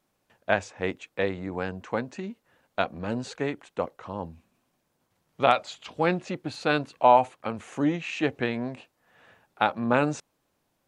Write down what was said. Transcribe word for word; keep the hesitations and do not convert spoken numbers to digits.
S H A U N twenty at manscaped dot com. That's twenty percent off and free shipping at manscaped.